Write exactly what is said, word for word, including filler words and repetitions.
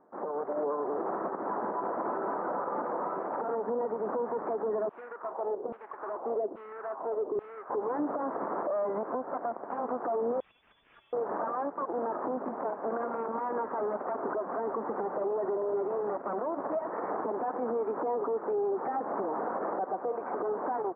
Una dirigente federativa corporativa de cooperativa señora Fede Cumanta, Ripusta Pacífica Inés Cabalco y Martín Cistercimano Hermanos Albertáticos Franco, Secretaría de Minería y Metalurgia, Sentatis Mediciancos en Castro, Tata Félix González.